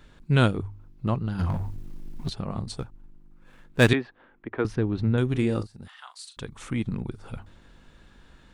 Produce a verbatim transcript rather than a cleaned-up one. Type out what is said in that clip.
"No, not now," was her answer. "That is, because there was nobody else in the house to take Frieden with her."